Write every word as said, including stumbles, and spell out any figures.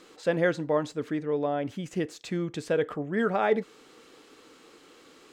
Send Harrison Barnes to the free throw line. He hits two to set a career high.